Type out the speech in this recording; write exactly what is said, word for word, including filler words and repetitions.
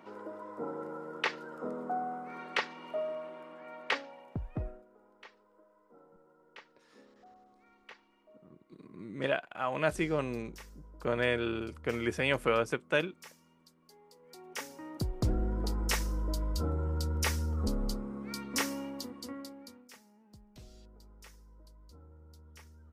Mira, aún así con, con, el, con el diseño feo de Sceptile,